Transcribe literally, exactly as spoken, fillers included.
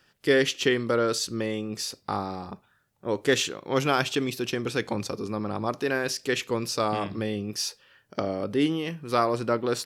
Cash, Chambers, Mings a o, Cash, možná ještě místo Chambers je Konca, to znamená Martinez, Cash, Konca, hmm. Mings, uh, Dyň, v záloze Douglas,